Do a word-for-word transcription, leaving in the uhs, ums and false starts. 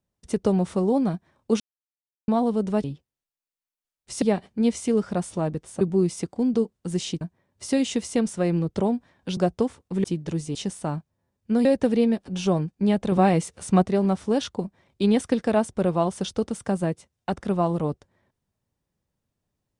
Тома Феллона уже малого дворей. Все я не в силах расслабиться, любую секунду защита, все еще всем своим нутром ж готов влететь друзей часа. Но и это время Джон, не отрываясь, смотрел на флешку и несколько раз порывался что-то сказать, открывал рот.